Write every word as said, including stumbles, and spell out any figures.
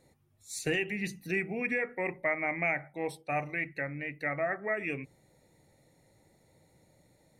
Se distribuye por Panamá, Costa Rica, Nicaragua y Honduras.